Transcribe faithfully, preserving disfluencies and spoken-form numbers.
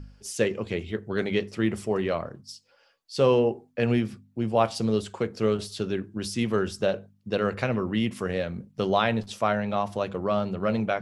say, okay, here we're going to get three to four yards. So, and we've we've watched some of those quick throws to the receivers that that are kind of a read for him. The line is firing off like a run. The running back